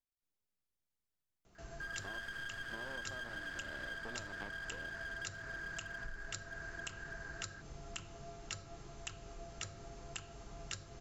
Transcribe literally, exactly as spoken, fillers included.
هو فعلا آه، طلع نحط